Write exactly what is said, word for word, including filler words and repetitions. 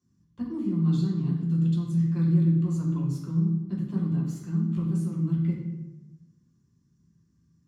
Tak mówi o marzeniach dotyczących kariery poza Polską Edyta Rudawska, profesor marketingu.